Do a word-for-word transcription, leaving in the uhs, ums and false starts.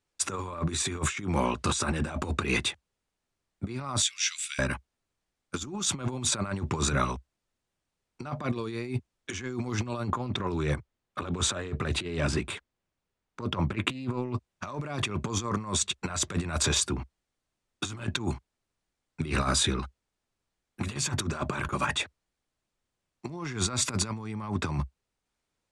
Z toho, aby si ho všimol, to sa nedá poprieť. Vyhlásil šofér. S úsmevom sa na ňu pozrel. Napadlo jej, že ju možno len kontroluje, lebo sa jej pletie jazyk. Potom prikývol a obrátil pozornosť naspäť na cestu. Sme tu, vyhlásil. Kde sa tu dá parkovať? Môže zastať za mojím autom.